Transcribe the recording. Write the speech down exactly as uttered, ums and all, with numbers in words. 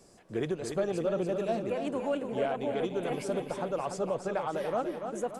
جريدو الاسباني اللي ضرب النادي الاهلي، جريدو هو اللي يعني جريدو لما ساب اتحاد العاصمه طلع على ايران بالظبط.